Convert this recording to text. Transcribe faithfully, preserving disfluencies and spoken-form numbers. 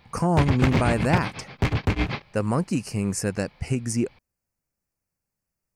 Kong mean by that? The Monkey King said that pigs eat